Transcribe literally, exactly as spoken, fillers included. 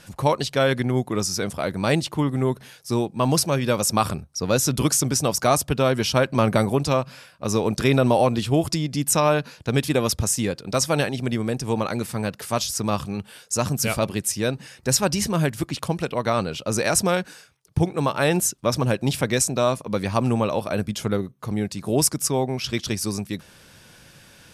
Chord nicht geil genug oder es ist einfach allgemein nicht cool genug. So, man muss mal wieder was machen. So, weißt du, drückst du ein bisschen aufs Gaspedal, wir schalten mal einen Gang runter, also und drehen dann mal ordentlich hoch die, die Zahl, damit wieder was passiert. Und das waren ja eigentlich mal die Momente, wo man angefangen hat, Quatsch zu machen, Sachen zu ja. fabrizieren. Das war diesmal halt wirklich komplett organisch. Also erstmal Punkt Nummer eins, was man halt nicht vergessen darf, aber wir haben nun mal auch eine Beachvolleyball-Community großgezogen, Schrägstrich, so sind wir